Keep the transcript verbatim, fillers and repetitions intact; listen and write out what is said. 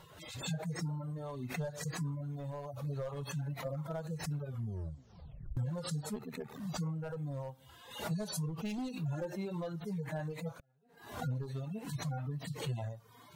शिक्षा के संबंध में हो, इतिहास के संबंध में हो, अपनी गौरवशाली परंपरा के संदर्भ में हो, धर्म संस्कृति के संदर्भ में हो, यह स्मृति ही भारतीय मन से मिटाने का कार्य अंग्रेजों ने इस माध्यम से किया है।